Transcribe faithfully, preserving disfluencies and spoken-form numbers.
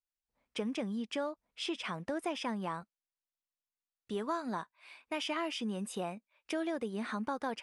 整整一周，市场都在上扬。别忘了，那是二十年前，周六的银行报告